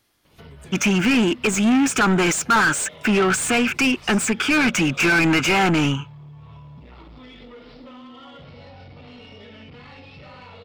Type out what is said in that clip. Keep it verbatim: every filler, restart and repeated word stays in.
C C T V is used on this bus for your safety and security during the journey.